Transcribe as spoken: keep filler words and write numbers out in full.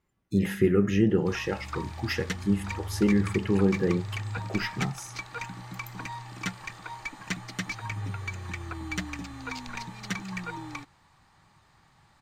Il fait l'objet de recherches comme couche active pour cellules photovoltaïques à couche mince.